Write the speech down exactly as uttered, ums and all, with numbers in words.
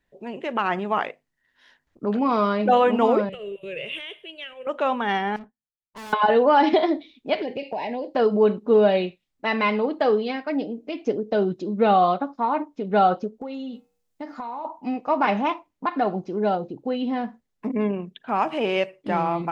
những cái bài như vậy. Đúng rồi, Đôi đúng nối rồi. từ để hát với nhau nữa cơ mà. Ờ đúng rồi. Nhất là cái quả nối từ buồn cười, mà mà nối từ nha, có những cái chữ từ chữ R nó khó, chữ R chữ Q nó khó. Ừ, có bài hát bắt đầu bằng chữ R chữ Q ha. Ừ, khó thiệt, trời Ừ.